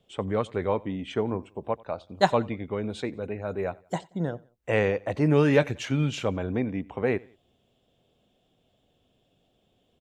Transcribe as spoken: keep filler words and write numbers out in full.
som vi også lægger op i show notes på podcasten. Ja. Folk de kan gå ind og se, hvad det her det er. Ja, lige netop. Øh, er det noget, jeg kan tyde som almindelig privat